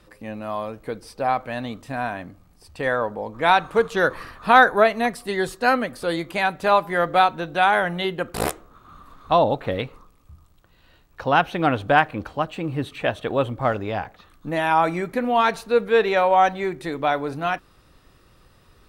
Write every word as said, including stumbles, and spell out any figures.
You know, it could stop any time. It's terrible. God put your heart right next to your stomach so you can't tell if you're about to die or need to... Oh, okay. Collapsing on his back and clutching his chest. It wasn't part of the act. Now, you can watch the video on YouTube. I was not...